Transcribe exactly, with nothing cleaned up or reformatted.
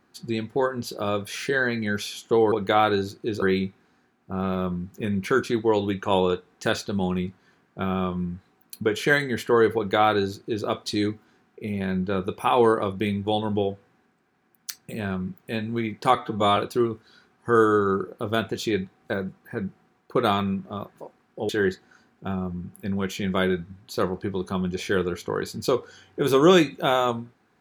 the importance of sharing your story. What God is is very, um, in churchy world we call it testimony, um, but sharing your story of what God is is up to, and uh, the power of being vulnerable. Um, and we talked about it through her event that she had had, had put on uh, a series um, in which she invited several people to come and just share their stories. And so it was a really um,